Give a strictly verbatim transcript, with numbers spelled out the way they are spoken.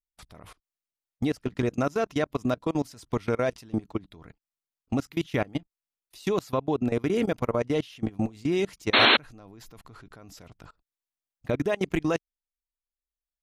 авторов. Несколько лет назад я познакомился с пожирателями культуры. Москвичами, все свободное время проводящими в музеях, театрах, на выставках и концертах. Когда они пригласили